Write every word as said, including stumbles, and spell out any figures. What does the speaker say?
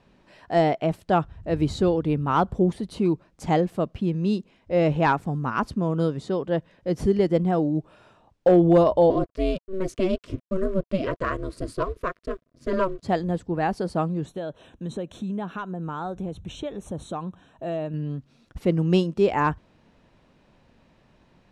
øh, efter øh, vi så det meget positive tal for P M I øh, her for marts måned. Vi så det øh, tidligere den her uge. Og, og det, man skal ikke undervurdere, at der er nogle sæsonfaktor, selvom tallene skulle være sæsonjusteret. Men så i Kina har man meget det her specielle sæsonfænomen. Øh, det er